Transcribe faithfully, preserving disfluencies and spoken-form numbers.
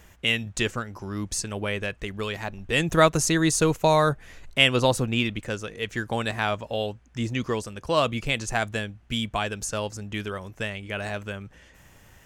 in different groups in a way that they really hadn't been throughout the series so far, and was also needed because if you're going to have all these new girls in the club, you can't just have them be by themselves and do their own thing. You got to have them